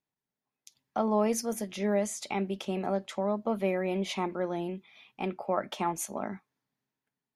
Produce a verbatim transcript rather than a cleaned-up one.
Aloys was a jurist and became Electoral Bavarian chamberlain and court councillor.